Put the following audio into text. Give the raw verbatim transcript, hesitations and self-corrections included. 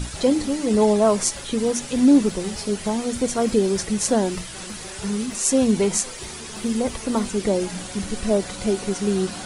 Gentle in all else, she was immovable so far as this idea was concerned, and, seeing this, he let the matter go and prepared to take his leave.